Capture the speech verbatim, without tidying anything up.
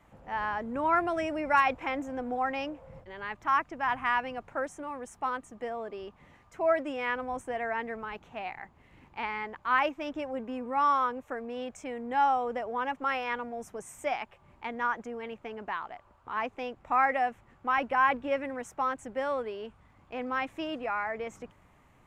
Uh, normally we ride pens in the morning, and I've talked about having a personal responsibility toward the animals that are under my care. And I think it would be wrong for me to know that one of my animals was sick and not do anything about it. I think part of my God-given responsibility in my feed yard is to